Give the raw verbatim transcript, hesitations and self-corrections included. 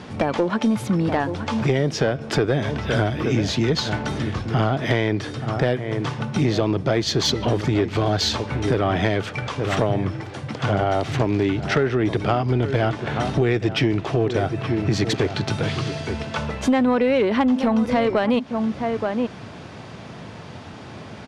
다고 확인했습니다. The answer to that uh, is yes, uh, and that is on the basis of the advice that I have from uh, from the Treasury Department about where the June quarter is expected to be. 지난 월요일 한 경찰관이 경찰관이